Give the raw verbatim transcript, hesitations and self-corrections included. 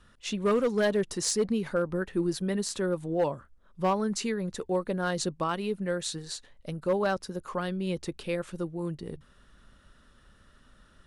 She wrote a letter to Sidney Herbert, who was Minister of War, volunteering to organize a body of nurses and go out to the Crimea to care for the wounded.